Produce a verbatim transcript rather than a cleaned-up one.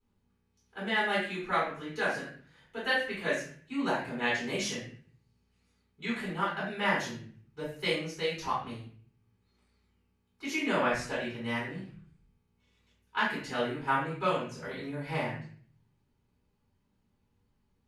A man like you probably doesn't, but that's because you lack imagination. You cannot imagine the things they taught me. Did you know I studied anatomy? I could tell you how many bones are in your hand.